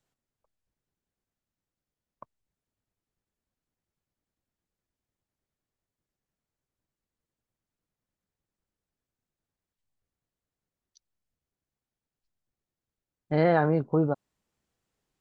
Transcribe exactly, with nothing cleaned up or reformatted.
হ্যাঁ, আমি খুবই